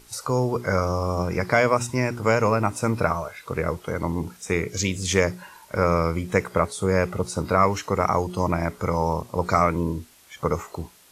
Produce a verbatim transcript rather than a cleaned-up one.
Uh, jaká je vlastně tvoje role na centrále Škody Auto? Jenom chci říct, že uh, Vítek pracuje pro centrálu Škoda Auto, ne pro lokální Škodovku.